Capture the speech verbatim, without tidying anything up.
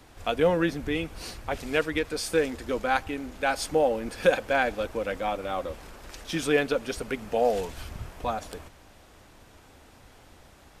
Uh, the only reason being, I can never get this thing to go back in that small into that bag like what I got it out of. It usually ends up just a big ball of plastic.